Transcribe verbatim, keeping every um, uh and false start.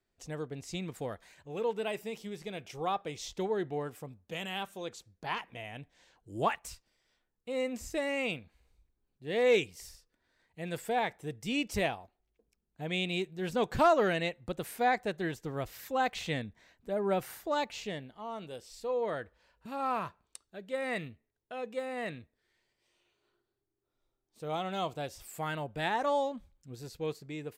It's never been seen before. Little did I think he was going to drop a storyboard from Ben Affleck's Batman. What? Insane. Jeez. And the fact, the detail. I mean, he, there's no color in it, but the fact that there's the reflection, the reflection on the sword. Ah, again, again. So I don't know if that's final battle. Was this supposed to be the